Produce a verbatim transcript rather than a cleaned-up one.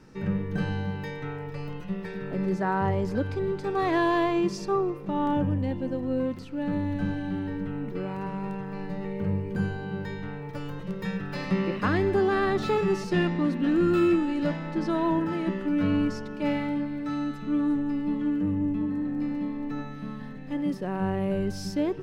And his eyes looked into my eyes so far whenever the words ran dry. Behind the lash and the circles blue, he looked as only a priest can through. And his eyes said